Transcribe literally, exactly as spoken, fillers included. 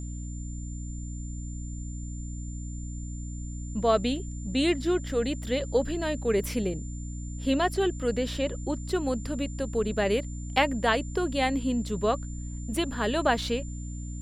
ববি বিরজূর চরিত্রে অভিনয় করেছিলেন, হিমাচল প্রদেশের উচ্চ মধ্যবিত্ত পরিবারের এক দায়িত্বজ্ঞানহীন যুবক, যে ভালোবাসে।